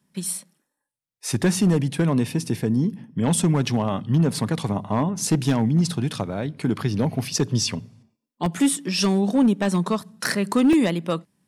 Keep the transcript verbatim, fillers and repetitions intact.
Peace. C'est assez inhabituel en effet, Stéphanie, mais en ce mois de juin mille neuf cent quatre-vingt-un, c'est bien au ministre du Travail que le président confie cette mission. En plus, Jean Auroux n'est pas encore très connu à l'époque.